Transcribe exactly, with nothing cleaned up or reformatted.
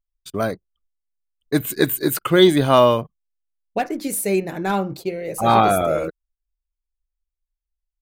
It's like it's it's it's crazy how. What did you say now? Now I'm curious. I should have Uh, stayed.